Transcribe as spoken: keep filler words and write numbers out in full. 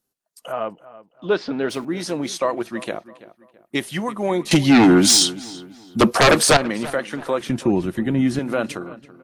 Uh, listen, there's a reason we start with recap. If you were going to use the product design manufacturing collection tools, if you're going to use Inventor,